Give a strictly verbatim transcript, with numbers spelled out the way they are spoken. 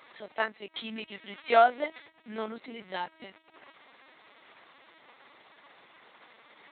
sostanze chimiche preziose non utilizzate.